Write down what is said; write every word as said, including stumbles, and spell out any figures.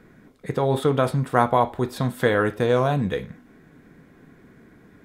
It also doesn't wrap up with some fairy tale ending.